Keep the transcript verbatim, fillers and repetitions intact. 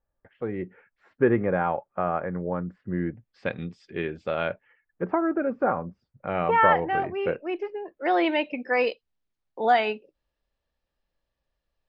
actually spitting it out uh, in one smooth sentence is uh, it's harder than it sounds. Uh, yeah, probably, no, we but... we didn't really make a great like